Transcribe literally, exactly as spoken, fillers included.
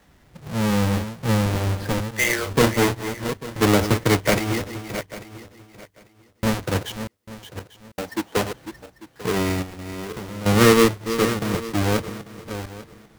de la Secretaría de Infracciones Tránsito, eh, no debe ser conocido